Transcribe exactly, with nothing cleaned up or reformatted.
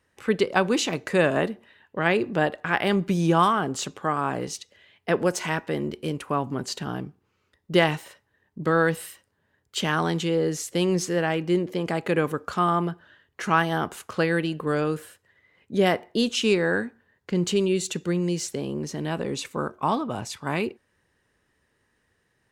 predict. I wish I could, right? But I am beyond surprised at what's happened in twelve months' time. Death, birth, challenges, things that I didn't think I could overcome, triumph, clarity, growth. Yet each year continues to bring these things and others for all of us, right?